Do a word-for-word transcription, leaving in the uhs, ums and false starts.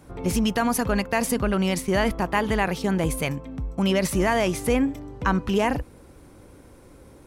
Les invitamos a conectarse con la Universidad Estatal de la Región de Aysén. Universidad de Aysén, ampliar